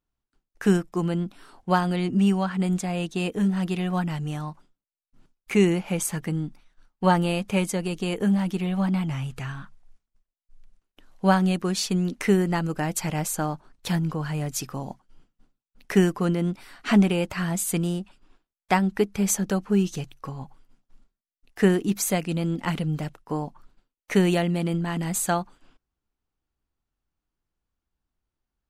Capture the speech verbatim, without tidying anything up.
그 꿈은 왕을 미워하는 자에게 응하기를 원하며 그 해석은 왕의 대적에게 응하기를 원하나이다. 왕의 보신 그 나무가 자라서 견고하여지고 그 고는 하늘에 닿았으니 땅 끝에서도 보이겠고 그 잎사귀는 아름답고 그 열매는 많아서